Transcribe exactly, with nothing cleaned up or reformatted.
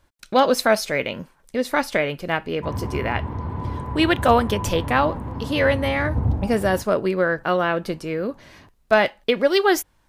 well, it was frustrating. It was frustrating to not be able to do that. We would go and get takeout here and there because that's what we were allowed to do. But it really was